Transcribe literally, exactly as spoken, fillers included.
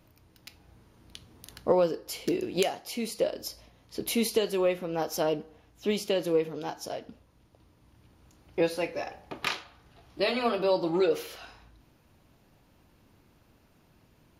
Or was it two? Yeah, two studs. So two studs away from that side, three studs away from that side. Just like that. Then you want to build the roof.